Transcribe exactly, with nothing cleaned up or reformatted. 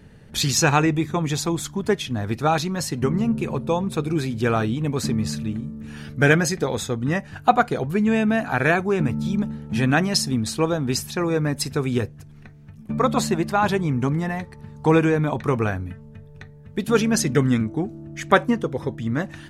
Přísahali bychom, že jsou skutečné, vytváříme si domněnky o tom, co druzí dělají nebo si myslí, bereme si to osobně a pak je obvinujeme a reagujeme tím, že na ně svým slovem vystřelujeme citový jed. Proto si vytvářením domněnek koledujeme o problémy. Vytvoříme si domněnku, špatně to pochopíme